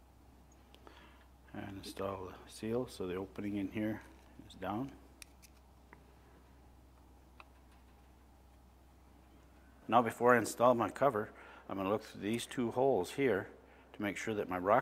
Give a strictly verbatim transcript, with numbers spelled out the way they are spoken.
and install the seal. So the opening in here is down. Now before I install my cover, I'm going to look through these two holes here to make sure that my rock